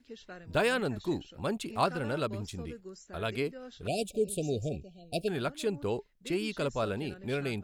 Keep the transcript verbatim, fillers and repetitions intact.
దయానంద్కు మంచి ఆదరణ లభించింది, అలాగే రాజ్కోట్ సమూహం అతని లక్ష్యంతో చేయి కలపాలని నిర్ణయించుకుంది.